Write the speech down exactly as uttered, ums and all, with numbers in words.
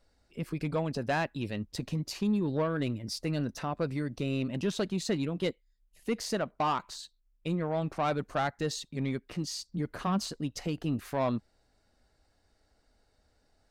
if we could go into that even, to continue learning and staying on the top of your game. And just like you said, you don't get fixed in a box in your own private practice. You know, you're cons- you're constantly taking from